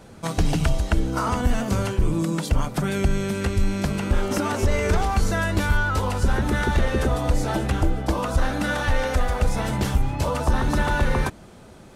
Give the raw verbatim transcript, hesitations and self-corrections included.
I'll never lose my praise. So I say, Hosanna, Hosanna, Hosanna, Hosanna, Hosanna, Hosanna.